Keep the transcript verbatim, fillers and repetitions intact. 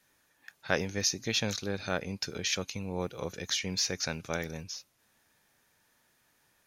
Her investigations led her into a shocking world of extreme sex and violence.